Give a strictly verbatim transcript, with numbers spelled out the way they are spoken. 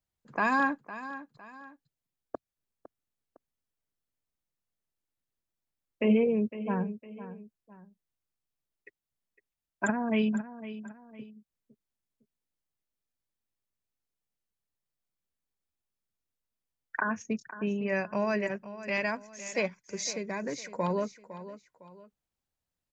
Tá, tá, tá. Eita. Eita. Ai, ai, ai. Assistia. Olha, era certo. Chegar da escola.